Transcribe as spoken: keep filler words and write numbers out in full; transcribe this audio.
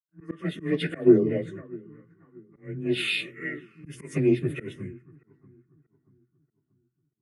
Jesteśmy dużo ciekawiej od razu, niż, niż to, co mieliśmy wcześniej.